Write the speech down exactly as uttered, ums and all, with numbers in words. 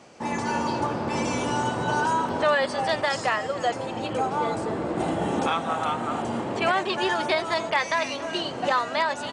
这位是正在赶路的皮皮鲁先生。好好好好。请问皮皮鲁先生赶到营地有没有心